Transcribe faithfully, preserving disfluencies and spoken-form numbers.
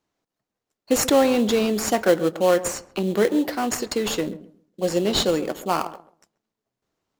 Historian James Seccard reports, "In Britain Constitution was initially a flop.